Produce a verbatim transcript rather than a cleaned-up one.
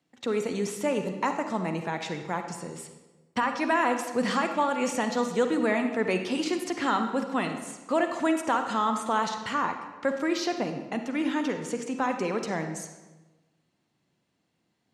factories that use safe and ethical manufacturing practices. Pack your bags with high-quality essentials you'll be wearing for vacations to come with Quince. Go to quince.com slash pack for free shipping and three hundred sixty-five day returns.